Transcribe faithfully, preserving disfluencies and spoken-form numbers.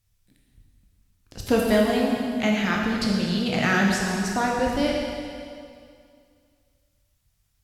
fulfilling and happy to me, and I'm satisfied with it,